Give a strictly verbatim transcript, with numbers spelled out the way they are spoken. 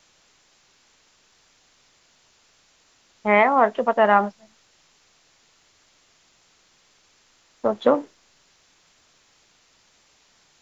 है और क्या पता, आराम से सोचो।